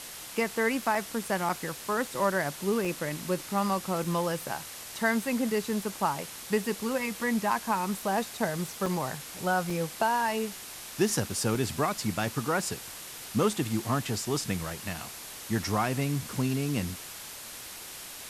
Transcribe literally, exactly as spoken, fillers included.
Get thirty-five percent off your first order at Blue Apron with promo code Melissa. Terms and conditions apply. Visit blueapron.com slash terms for more. Love you. Bye. This episode is brought to you by Progressive. Most of you aren't just listening right now. You're driving, cleaning, and